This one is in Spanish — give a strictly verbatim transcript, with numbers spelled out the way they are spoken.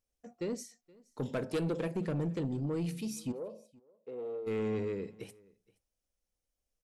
compartiendo prácticamente el mismo edificio, eh,